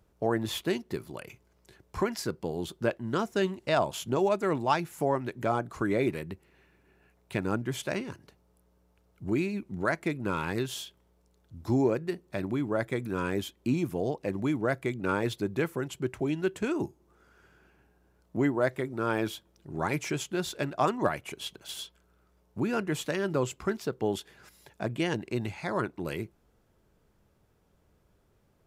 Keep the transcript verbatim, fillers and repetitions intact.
or instinctively principles that nothing else, no other life form that God created can understand. We recognize good and we recognize evil, and we recognize the difference between the two. We recognize righteousness and unrighteousness. We understand those principles, again, inherently.